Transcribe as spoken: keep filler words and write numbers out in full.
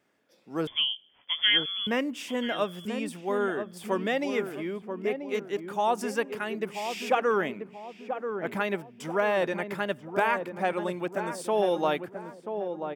Re- mention of these words, for many of you, it, it, it causes a kind of shuddering, a kind of dread, and a kind of backpedaling within the soul, like,